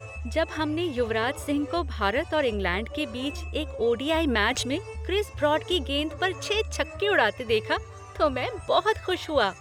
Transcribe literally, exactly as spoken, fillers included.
जब हमने युवराज सिंह को भारत और इंग्लैंड के बीच एक ओडीआई मैच में क्रिस ब्रॉड की गेंद पर छह छक्के उड़ाते देखा तो मैं बहुत खुश हुआ।